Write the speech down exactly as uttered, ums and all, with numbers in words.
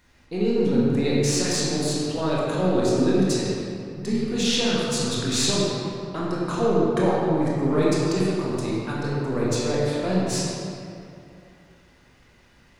In England, the accessible supply of coal is limited. Deeper shafts must be sunk, and the coal gotten with greater difficulty and at greater expense.